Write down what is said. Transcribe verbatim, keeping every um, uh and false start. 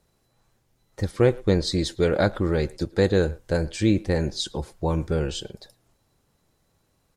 The frequencies were accurate to better than three-tenths of one percent.